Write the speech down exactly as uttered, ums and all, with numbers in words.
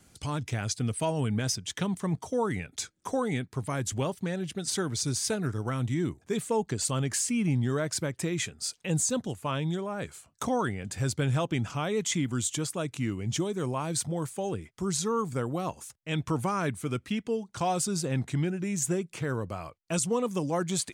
Podcast and the following message come from Corient. Corient provides wealth management services centered around you. They focus on exceeding your expectations and simplifying your life. Corient has been helping high achievers just like you enjoy their lives more fully, preserve their wealth, and provide for the people, causes, and communities they care about. As one of the largest